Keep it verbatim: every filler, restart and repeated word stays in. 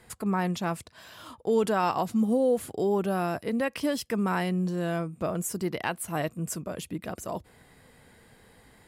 Gemeinschaft oder auf dem Hof oder in der Kirchgemeinde. Bei uns zu D D R-Zeiten zum Beispiel gab es auch